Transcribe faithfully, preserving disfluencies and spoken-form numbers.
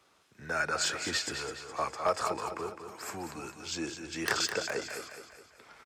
Nadat ze gisteren had hardgelopen, voelde ze zich stijf.